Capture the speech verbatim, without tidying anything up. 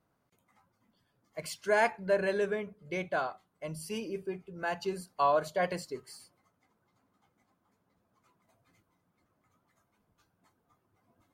Extract the relevant data and see if it matches our statistics.